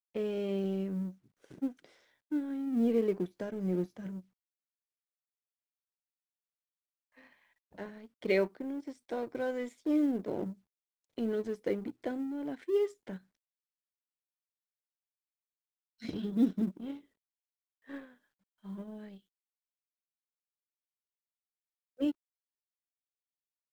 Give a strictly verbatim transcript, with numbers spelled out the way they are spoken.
Em, ay, mire, le gustaron, le gustaron. Ay, creo que nos está agradeciendo y nos está invitando a la fiesta. Ay, sí,